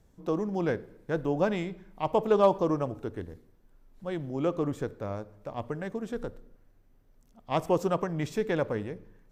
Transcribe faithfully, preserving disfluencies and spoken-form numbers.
तरुण मुलं आहेत, ह्या दोघांनी आपापलं गाव करोनामुक्त केले. मग मुलं करू शकतात तर आपण नाही करू शकत. आजपासून आपण निश्चय केला पाहिजे